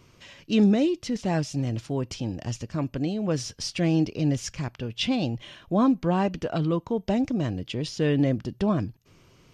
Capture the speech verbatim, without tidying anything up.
In May two thousand fourteen, as the company was strained in its capital chain, one bribed a local bank manager surnamed Duan.